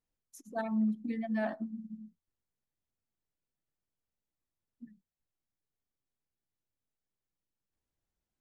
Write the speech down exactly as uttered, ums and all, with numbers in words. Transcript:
zu sagen, ich will dann da.